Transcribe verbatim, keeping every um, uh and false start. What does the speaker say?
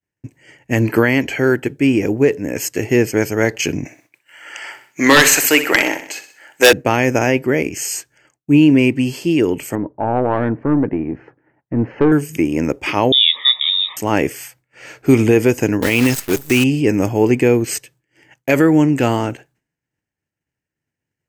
and grant her to be a witness to his resurrection. Mercifully grant that by thy grace we may be healed from all our infirmities, and serve thee in the power of his life, who liveth and reigneth with thee in the Holy Ghost, ever one God,